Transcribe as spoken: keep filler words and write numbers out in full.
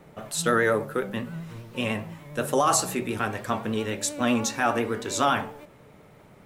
stereo equipment and the philosophy behind the company that explains how they were designed.